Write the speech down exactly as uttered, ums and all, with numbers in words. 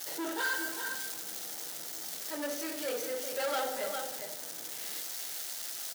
And the suitcase is still open.